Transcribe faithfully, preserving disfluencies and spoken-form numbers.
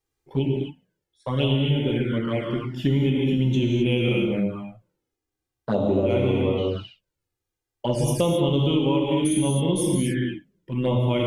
Kul, sana yemin ederim bak artık kimin kimin cebine eder ya. Ha biraz Yani var. asistan tanıdığı var diyorsun ama nasıl bir bundan fayda